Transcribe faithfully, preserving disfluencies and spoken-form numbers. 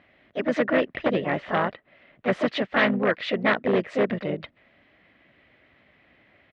It was a great pity, I thought, that such a fine work should not be exhibited.